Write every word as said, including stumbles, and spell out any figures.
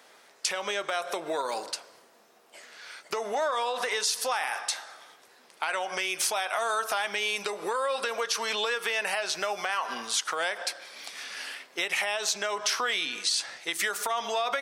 Tell me about the world. The world is flat. I don't mean flat earth. I mean the world in which we live in has no mountains, correct? It has no trees. If you're from Lubbock,